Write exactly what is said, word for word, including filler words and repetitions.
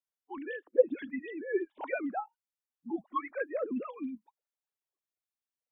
오늘의 스페셜 디제이를 소개합니다. 목소리까지 아름다운